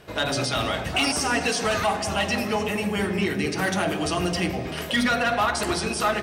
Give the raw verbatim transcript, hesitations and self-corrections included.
That doesn't sound right. Inside this red box that I didn't go anywhere near the entire time it was on the table. Q's got that box that was inside a